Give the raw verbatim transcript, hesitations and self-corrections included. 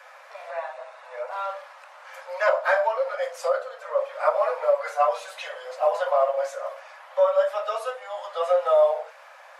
Yeah. Um, no, I want to know, sorry to interrupt you, I want to know, because I was just curious, I was a model myself, but like for those of you who doesn't know